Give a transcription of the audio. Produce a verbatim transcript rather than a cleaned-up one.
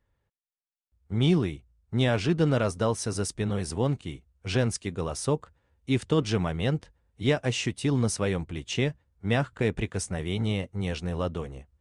«Милый», неожиданно раздался за спиной звонкий, женский голосок, и в тот же момент я ощутил на своем плече мягкое прикосновение нежной ладони.